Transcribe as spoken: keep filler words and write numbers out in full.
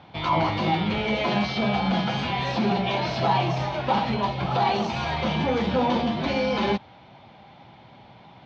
I want that mission, shooting in space, fucking off the face, we're going big.